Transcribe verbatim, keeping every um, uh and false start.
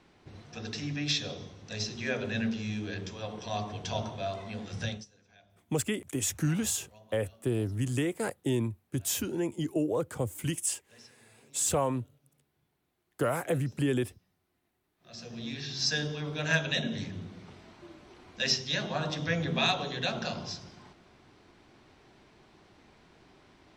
For the T V show, they said, you have an interview at twelve o'clock, we'll talk about, you know, the things that have happened. Måske det skyldes, at øh, vi lægger en betydning i ordet konflikt, som gør, at vi bliver lidt... I said, well, you said we were going to have an interview. They said, yeah, why don't you bring your Bible and your duck calls?